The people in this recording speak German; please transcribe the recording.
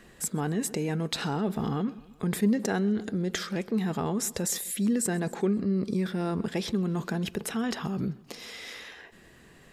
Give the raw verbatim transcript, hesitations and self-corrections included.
des Mannes, der ja Notar war, und findet dann mit Schrecken heraus, dass viele seiner Kunden ihre Rechnungen noch gar nicht bezahlt haben.